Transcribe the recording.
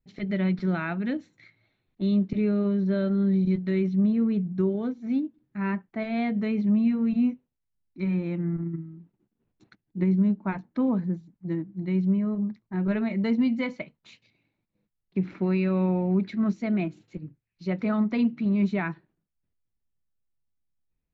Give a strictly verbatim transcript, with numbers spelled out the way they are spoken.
Federal de Lavras entre os anos de dois mil e doze até dois mil e, é, dois mil e quatorze, dois mil, agora dois mil e dezessete, que foi o último semestre. Já tem um tempinho já.